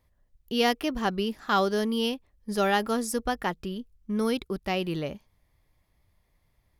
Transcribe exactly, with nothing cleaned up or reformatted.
ইয়াকে ভাবি সাউদনীয়ে জৰাগছজোপা কাটি নৈত উটাই দিলে